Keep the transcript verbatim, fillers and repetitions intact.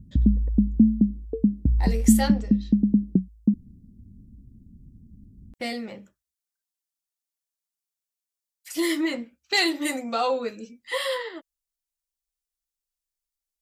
ألكسندر فيلمين فيلمين فيلمين بقول